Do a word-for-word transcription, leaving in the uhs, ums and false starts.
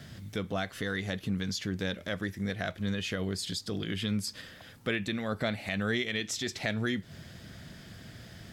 the Black Fairy had convinced her that everything that happened in the show was just delusions, but it didn't work on Henry, and it's just Henry